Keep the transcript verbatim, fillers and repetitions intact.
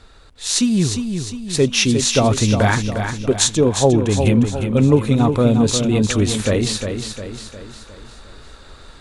"See you," said she, starting back, but still holding him and looking up earnestly into his face.